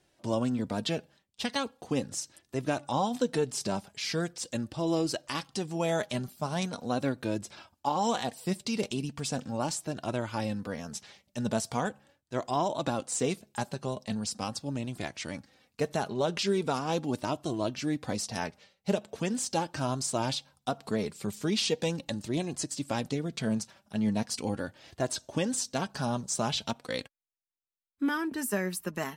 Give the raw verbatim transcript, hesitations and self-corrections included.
Blowing your budget? Check out Quince. They've got all the good stuff, shirts and polos, activewear, and fine leather goods, all at fifty to eighty percent less than other high-end brands. And the best part? They're all about safe, ethical, and responsible manufacturing. Get that luxury vibe without the luxury price tag. Hit up quince.com slash upgrade for free shipping and three sixty-five day returns on your next order. That's quince.com slash upgrade. Mom deserves the best,